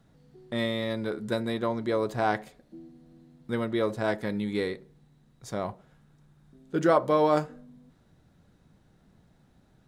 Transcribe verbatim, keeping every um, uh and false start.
and then they'd only be able to attack. They wouldn't be able to attack a Newgate. So they drop Boa.